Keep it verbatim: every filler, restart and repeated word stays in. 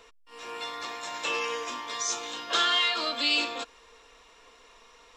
I will be